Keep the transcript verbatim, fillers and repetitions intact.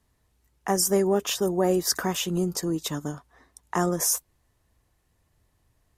As they watched the waves crashing into each other, Alice